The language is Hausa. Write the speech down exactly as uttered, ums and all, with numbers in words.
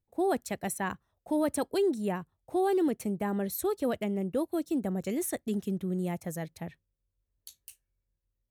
kowace ƙasa ko wata ƙungiya ko wani mutum damar soke waɗannan dokokin da Majalisar Ɗinkin Duniya ta zartar.